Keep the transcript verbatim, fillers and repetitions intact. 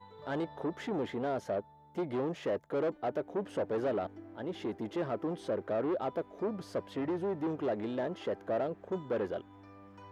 आनी खूबशीं मशिनां आसात ती घेवन शेत करप आतां खूब सोंपें जालां आनी शेतीचे हातूंत सरकारूय आतां खूब सबसिडीजूय दिवंक लागिल्ल्यान शेतकारांक खूब बरें जालां.